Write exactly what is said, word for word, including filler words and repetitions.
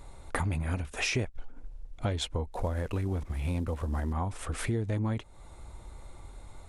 coming out of the ship. I spoke quietly with my hand over my mouth for fear they might